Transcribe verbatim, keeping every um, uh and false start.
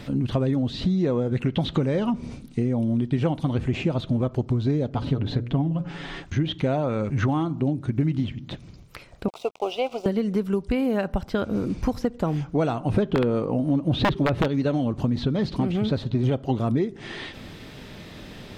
Nous travaillons aussi avec le temps scolaire et on est déjà en train de réfléchir à ce qu'on va proposer à partir de septembre jusqu'à juin donc deux mille dix-huit. Donc ce projet, vous allez le développer à partir euh, pour septembre. Voilà, en fait, euh, on, on sait ce qu'on va faire évidemment dans le premier semestre, hein, mm-hmm. puisque ça c'était déjà programmé.